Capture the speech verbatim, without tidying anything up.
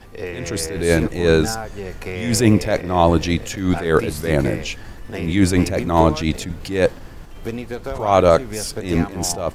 interested in is using technology to their advantage and using technology to get products and, and stuff